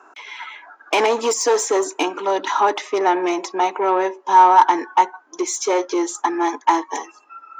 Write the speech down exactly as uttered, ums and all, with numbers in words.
Energy sources include hot filament, microwave power, and arc discharges, among others.